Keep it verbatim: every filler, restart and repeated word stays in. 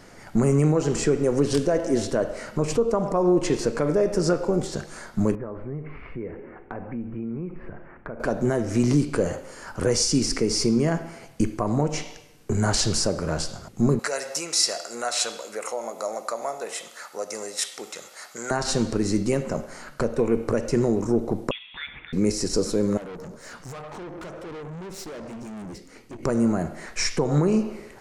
Мы не можем сегодня выжидать и ждать. Но что там получится, когда это закончится? Мы должны все объединиться, как одна великая российская семья, и помочь нашим согражданам. Мы гордимся нашим верховным главнокомандующим Владимиром Владимировичем Путиным, нашим президентом, который протянул руку вместе со своим народом, вокруг которого мы все объединились и понимаем, что мы